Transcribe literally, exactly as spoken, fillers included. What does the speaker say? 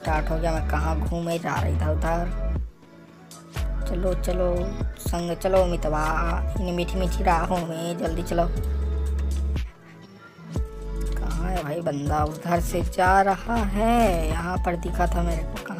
Start हो गया। मैं कहाँ घूमे जा रही था उधर। चलो चलो संग चलो मितवा इन मीठी मीठी राहों में, जल्दी चलो। कहाँ है भाई बंदा? उधर से जा रहा है, यहाँ पर दिखा था मेरे को। कहाँ